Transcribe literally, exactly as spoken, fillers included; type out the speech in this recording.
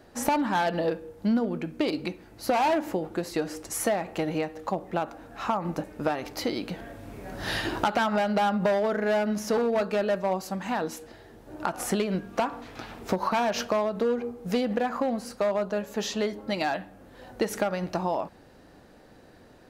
Nästan här nu, Nordbygg, så är fokus just säkerhet kopplat handverktyg. Att använda en borr, en såg eller vad som helst. Att slinta, få skärskador, vibrationsskador, förslitningar. Det ska vi inte ha.